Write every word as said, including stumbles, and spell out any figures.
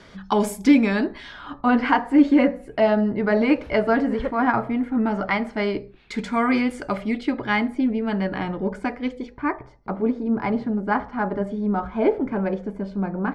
aus Dingen und hat sich jetzt ähm, überlegt, er sollte sich vorher auf jeden Fall mal so ein, zwei Tutorials auf YouTube reinziehen, wie man denn einen Rucksack richtig packt. Obwohl ich ihm eigentlich schon gesagt habe, dass ich ihm auch helfen kann, weil ich das ja schon mal gemacht